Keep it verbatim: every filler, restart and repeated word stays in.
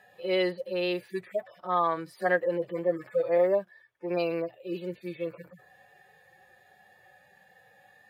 is a food truck um, centered in the Denver metro area, bringing Asian fusion.